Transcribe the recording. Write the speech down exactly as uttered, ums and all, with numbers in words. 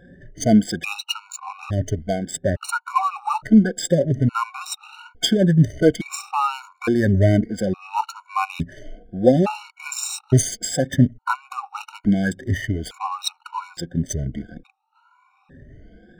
Some suggestions on how to bounce back. So Corin, welcome. Let's start with the numbers. two hundred thirty-five billion rand is a lot of money. Why is this such an under-recognized issue as far as employers are concerned, do you think?